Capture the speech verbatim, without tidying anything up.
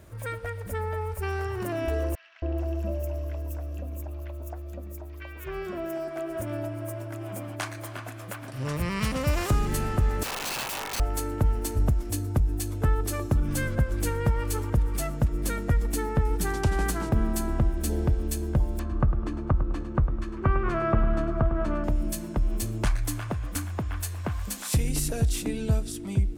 She loves me,